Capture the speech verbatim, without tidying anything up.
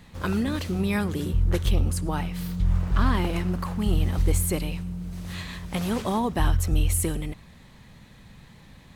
I'm not merely the king's wife. I am the queen of this city. And you'll all bow to me soon enough.